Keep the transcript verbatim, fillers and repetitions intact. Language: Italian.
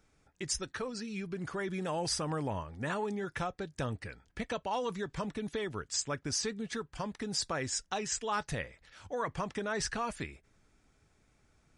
It's the cozy you've been craving all summer long, now in your cup at Dunkin'. Pick up all of your pumpkin favorites, like the signature pumpkin spice iced latte or a pumpkin iced coffee.